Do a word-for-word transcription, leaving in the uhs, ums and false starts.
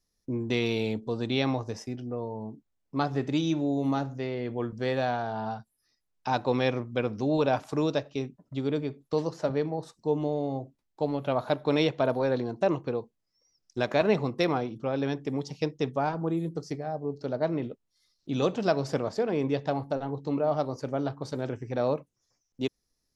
de, podríamos decirlo, más de tribu, más de volver a, a comer verduras, frutas, que yo creo que todos sabemos cómo, cómo trabajar con ellas para poder alimentarnos, pero la carne es un tema y probablemente mucha gente va a morir intoxicada producto de la carne. Y lo, y lo otro es la conservación. Hoy en día estamos tan acostumbrados a conservar las cosas en el refrigerador